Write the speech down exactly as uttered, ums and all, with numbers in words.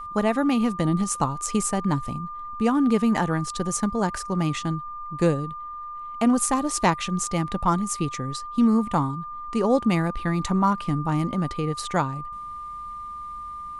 Whatever may have been in his thoughts, he said nothing, beyond giving utterance to the simple exclamation, "Good." And with satisfaction stamped upon his features, he moved on, the old mare appearing to mock him by an imitative stride.